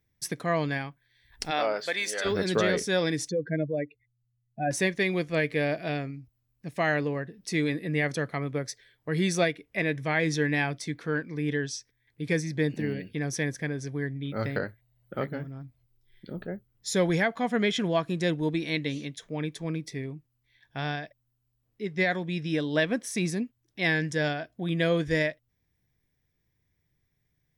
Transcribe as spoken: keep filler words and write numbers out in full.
to Carl now, um, uh, but he's yeah, still in the jail right. cell, and he's still kind of like uh, same thing with like uh, um, the Fire Lord too in, in the Avatar comic books, where he's like an advisor now to current leaders because he's been through mm. it. You know, what I'm saying it's kind of this weird, neat okay. thing okay. going on. Okay. So we have confirmation Walking Dead will be ending in twenty twenty-two. Uh, it, that'll be the eleventh season. And uh, we know that